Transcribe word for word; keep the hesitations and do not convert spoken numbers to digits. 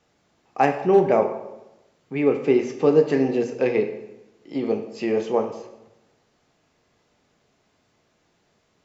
I have no doubt we will face further challenges ahead, even serious ones.